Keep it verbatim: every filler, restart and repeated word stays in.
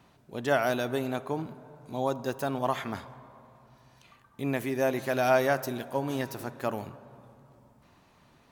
وجعل بينكم مودة ورحمة إن في ذلك لآيات لقوم يتفكرون.